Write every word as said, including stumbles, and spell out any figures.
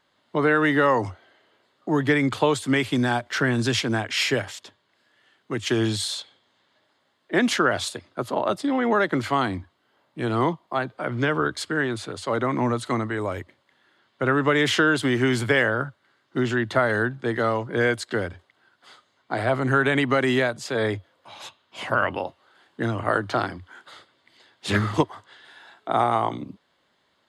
Well, there we go. We're getting close to making that transition, that shift, which is interesting. That's all. That's the only word I can find. You know, I, I've never experienced this, so I don't know what it's going to be like. But everybody assures me who's there, who's retired, they go, it's good. I haven't heard anybody yet say, oh, horrible, you know, hard time. So, um,